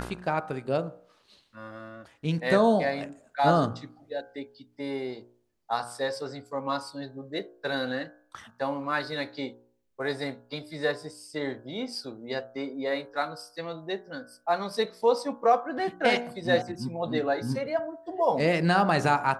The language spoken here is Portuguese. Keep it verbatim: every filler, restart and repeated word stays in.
ficar, tá ligado? Ah, então... É, aí, no caso, ah, tipo, ia ter que ter acesso às informações do Detran, né? Então, imagina que, por exemplo, quem fizesse esse serviço ia, ter, ia entrar no sistema do Detran. A não ser que fosse o próprio Detran é, que fizesse esse modelo. Aí seria muito bom. É, não, mas a, a